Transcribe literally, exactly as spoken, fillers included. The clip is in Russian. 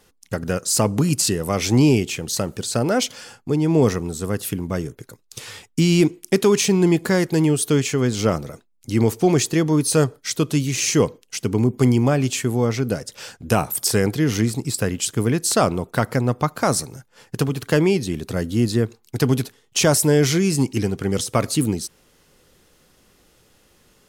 когда событие важнее, чем сам персонаж, мы не можем называть фильм байопиком. И это очень намекает на неустойчивость жанра. Ему в помощь требуется что-то еще, чтобы мы понимали, чего ожидать. Да, в центре жизнь исторического лица, но как она показана? Это будет комедия или трагедия? Это будет частная жизнь или, например, спортивный